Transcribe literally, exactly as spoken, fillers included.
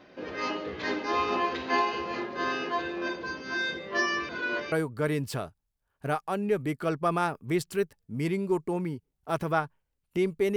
प्रयोग गरिन्छ र अन्य विकल्पमा विस्तृत मिरिङ्गोटोमी अथवा टिम्पेनिक